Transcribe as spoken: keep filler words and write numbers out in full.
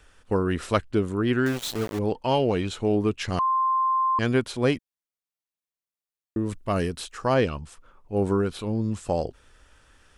For reflective readers, it will always hold a charm, and its late proved by its triumph over its own fault.